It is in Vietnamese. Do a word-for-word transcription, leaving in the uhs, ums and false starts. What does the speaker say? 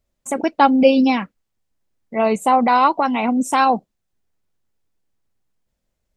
Sẽ quyết tâm đi nha. Rồi sau đó qua ngày hôm sau